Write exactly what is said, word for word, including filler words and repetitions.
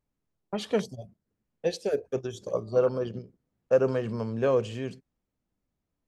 Acho que esta, esta época dos estados era mesmo, era mesmo a melhor, giro.